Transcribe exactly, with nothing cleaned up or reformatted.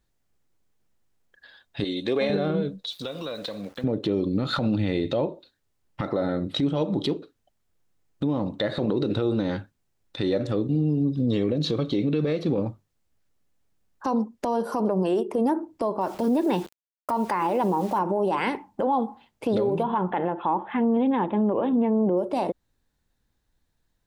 Thì đứa bé đó Ừ. lớn lên trong một cái môi trường nó không hề tốt, hoặc là thiếu thốn một chút, đúng không, cả không đủ tình thương nè, thì ảnh hưởng nhiều đến sự phát triển của đứa bé chứ bộ. Không, tôi không đồng ý. Thứ nhất, tôi gọi tôi nhất này, con cái là món quà vô giá, đúng không? Thì dù cho Đúng. hoàn cảnh là khó khăn như thế nào chăng nữa, nhưng đứa trẻ